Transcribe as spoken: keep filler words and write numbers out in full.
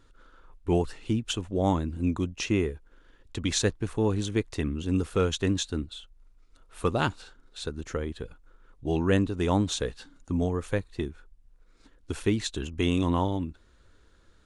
brought heaps of wine and good cheer, to be set before his victims in the first instance. For that, said the traitor, will render the onset the more effective, the feasters being unarmed.